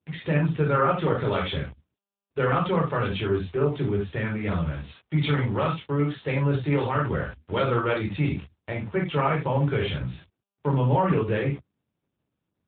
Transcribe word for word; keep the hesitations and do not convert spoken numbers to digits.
extends to their outdoor collection. Their outdoor furniture is built to withstand the elements, featuring rust-proof stainless steel hardware, weather-ready teak, and quick-dry foam cushions. For Memorial Day,